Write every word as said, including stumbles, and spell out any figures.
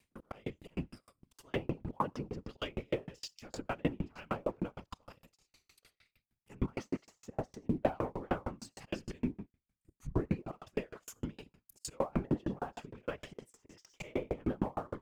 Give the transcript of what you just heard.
I think playing, wanting to play tennis just about any time I open up a client. And my success in Battlegrounds has been pretty up there for me. So I mentioned last week that I hit six K M M R